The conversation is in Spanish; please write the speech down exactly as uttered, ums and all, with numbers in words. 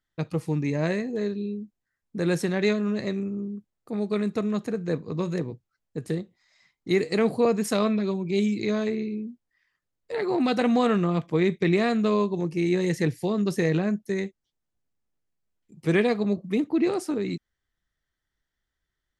las profundidades del, del escenario en, en- como con entornos tres D, o dos D, po, ¿cachai? Y era era un juego de esa onda, como que i- iba ahí- era como matar monos, ¿no? Pues ir peleando, como que iba hacia el fondo, hacia adelante, pero era como bien curioso y